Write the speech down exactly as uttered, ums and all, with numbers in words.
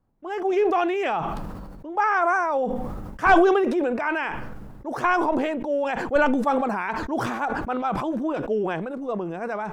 มึงให้กูยืมตอนนี้เหรอมึงบ้าเปล่าข้าวกูยังไม่ได้กินเหมือนกันน่ะลูกค้าคอมเพลนกูไงเวลากูฟังปัญหาลูกค้ามันมาพูดกับกูไงไม่ได้พูดกับมึงนะเข้าใจปะ